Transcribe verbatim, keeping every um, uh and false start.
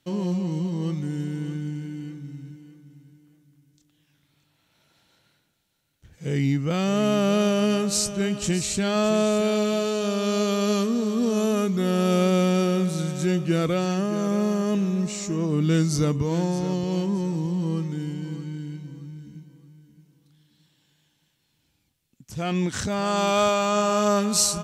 پیوسته کشد از جگرم شعله زبانی تن خست